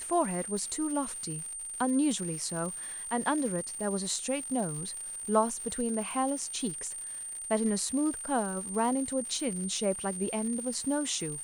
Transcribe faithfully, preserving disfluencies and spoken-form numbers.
forehead was too lofty, unusually so, and under it there was a straight nose, lost between the hairless cheeks, that in a smooth curve ran into a chin shaped like the end of a snowshoe.